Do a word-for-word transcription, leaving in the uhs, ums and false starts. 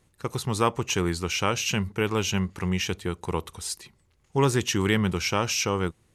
Kako smo započeli s došašćem, predlažem promišljati o krotkosti. Ulazeći u vrijeme došašća ove